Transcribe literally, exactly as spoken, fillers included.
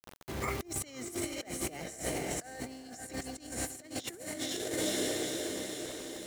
This is, I guess, early sixteenth century.